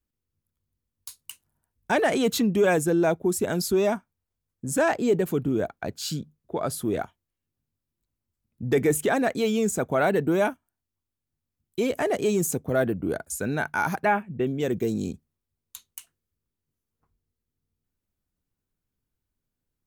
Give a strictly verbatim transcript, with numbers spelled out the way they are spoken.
Ana iya cin doya zalla ko sai an soya? Za a iya dafa doya a ci ko a soya. Da gaske ana iya yin sakwara da doya? Eh, ana iya yin sakwara da doya, sannan a haɗa da miyar ganye.